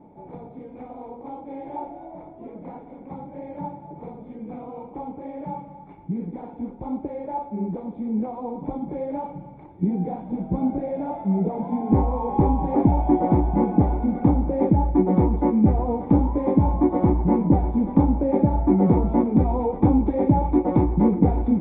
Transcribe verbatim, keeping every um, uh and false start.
Don't you know, pump it up. You've got to pump it up. Don't you know, pump it up. You've got to pump it up. Don't you know, pump it up. You've got to pump it up. Don't you know, pump it up. You've got to pump it up. Don't you know, pump it up. You've got to pump it up. Don't you know, pump it up. You've got to